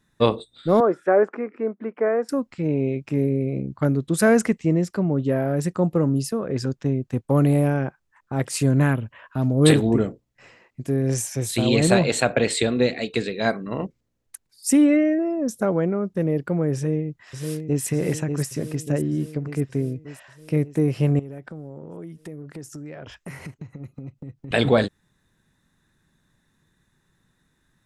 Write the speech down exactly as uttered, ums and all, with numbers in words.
Dos. No, ¿y sabes qué, qué implica eso? Que, que cuando tú sabes que tienes como ya ese compromiso, eso te, te pone a, a accionar, a moverte. Seguro. Entonces está Sí, esa, bueno. esa presión de hay que llegar, ¿no? Sí, eh, está bueno tener como ese, ese, esa cuestión que está ahí, como que te, que te genera como, hoy tengo que estudiar. Tal cual.